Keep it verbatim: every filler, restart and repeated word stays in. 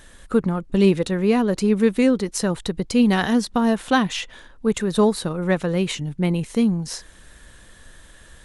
could not believe it a reality, revealed itself to Bettina as by a flash, which was also a revelation of many things.